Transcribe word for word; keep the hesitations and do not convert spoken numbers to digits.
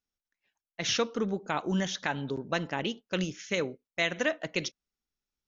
Això provocà un escàndol bancari que li féu perdre aquests diners.